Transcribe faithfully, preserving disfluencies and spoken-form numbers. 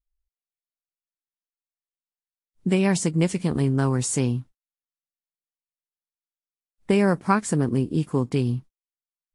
They are significantly lower C. They are approximately equal D.